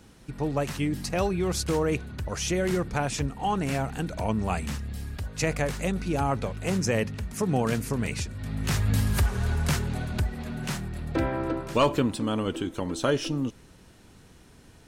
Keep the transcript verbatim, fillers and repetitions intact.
People like you tell your story or share your passion on air and online. Check out n p r dot n z for more information. Welcome to Manawatu Conversations.